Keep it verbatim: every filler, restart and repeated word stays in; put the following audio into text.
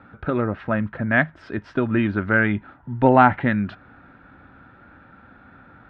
pillar of flame connects, it still leaves a very blackened